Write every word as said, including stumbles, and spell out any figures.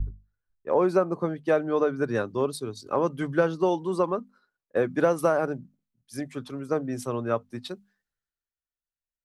Ya o yüzden de komik gelmiyor olabilir yani. Doğru söylüyorsun. Ama dublajda olduğu zaman e, biraz daha hani bizim kültürümüzden bir insan onu yaptığı için